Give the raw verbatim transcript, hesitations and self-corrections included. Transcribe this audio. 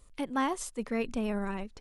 At last the great day arrived.